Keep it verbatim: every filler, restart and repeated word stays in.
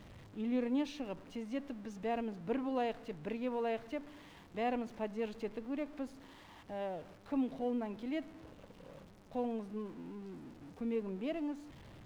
үйлеріне шығып, тездетіп біз бәріміз бір болайық деп, бірге болайық деп, бәріміз поддерживать ету керекпіз. Кім қолынан келеді, қолыңыздың көмегін беріңіз.